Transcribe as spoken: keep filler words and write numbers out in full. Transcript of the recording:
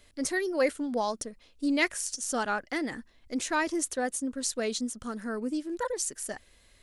and turning away from Walter, he next sought out Enna, and tried his threats and persuasions upon her with even better success.